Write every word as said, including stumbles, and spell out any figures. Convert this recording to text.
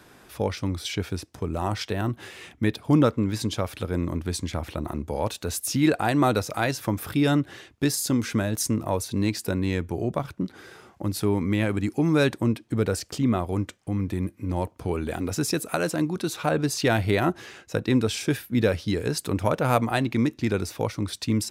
Forschungsschiffes Polarstern mit hunderten Wissenschaftlerinnen und Wissenschaftlern an Bord. Das Ziel: einmal das Eis vom Frieren bis zum Schmelzen aus nächster Nähe beobachten und so mehr über die Umwelt und über das Klima rund um den Nordpol lernen. Das ist jetzt alles ein gutes halbes Jahr her, seitdem das Schiff wieder hier ist. Und heute haben einige Mitglieder des Forschungsteams